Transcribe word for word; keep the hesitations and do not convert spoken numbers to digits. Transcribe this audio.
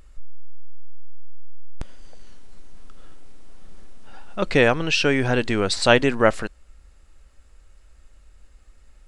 Okay, I'm going to show you how to do a cited reference.